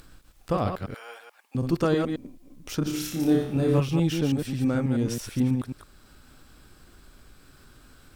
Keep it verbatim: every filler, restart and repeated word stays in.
Tak. No tutaj przede wszystkim naj, najważniejszym filmem jest film,